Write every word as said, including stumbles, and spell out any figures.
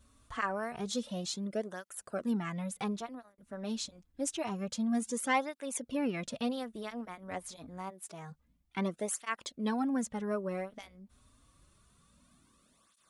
Power, education, good looks, courtly manners, and general information, Mister Egerton was decidedly superior to any of the young men resident in Lansdale, and of this fact no one was better aware than